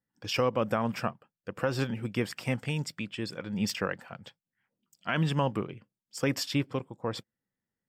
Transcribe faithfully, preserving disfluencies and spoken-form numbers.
the show about Donald Trump, the president who gives campaign speeches at an Easter egg hunt. I'm Jamal Bowie, Slate's chief political correspondent.